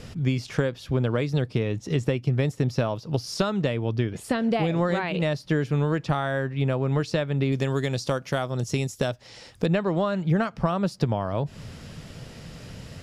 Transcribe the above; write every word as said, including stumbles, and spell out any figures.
these trips when they're raising their kids is they convince themselves, well, someday we'll do this. Someday, when we're right. empty nesters, when we're retired, you know, when we're seventy, then we're going to start traveling and seeing stuff. But number one, you're not promised tomorrow.